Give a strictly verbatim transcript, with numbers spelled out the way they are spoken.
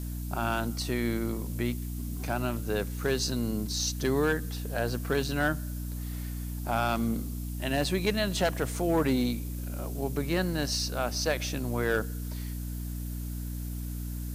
uh, to be kind of the prison steward as a prisoner. Um, and as we get into chapter forty, uh, we'll begin this uh, section where